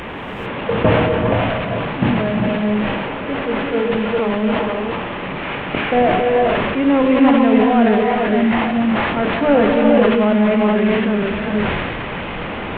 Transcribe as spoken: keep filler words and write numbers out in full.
But, you know, we have no water, and our toilet didn't have water anymore.